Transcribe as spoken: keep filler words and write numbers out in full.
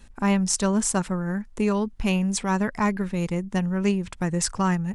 I am still a sufferer, the old pains rather aggravated than relieved by this climate.